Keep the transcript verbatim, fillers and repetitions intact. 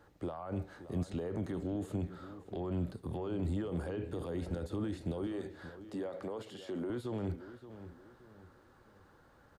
Plan ins Leben gerufen und wollen hier im Health-Bereich natürlich neue diagnostische Lösungen